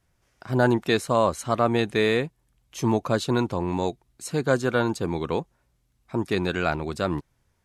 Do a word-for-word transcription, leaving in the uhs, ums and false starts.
하나님께서 사람에 대해 주목하시는 덕목 세 가지라는 제목으로 함께 은혜를 나누고자 합니다.